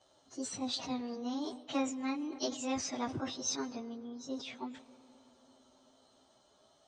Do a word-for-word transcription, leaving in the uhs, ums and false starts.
Tissage terminé, Kazman exerce la profession de menuisier du Rhône.